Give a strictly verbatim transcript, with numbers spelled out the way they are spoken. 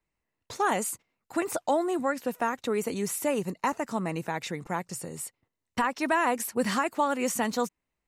Plus, Quince only works with factories that use safe and ethical manufacturing practices. Pack your bags with high-quality essentials